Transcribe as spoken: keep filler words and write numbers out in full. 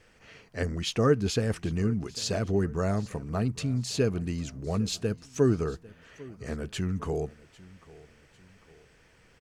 And we started this afternoon with Savoy Brown from nineteen seventies One Step Further, and a tune called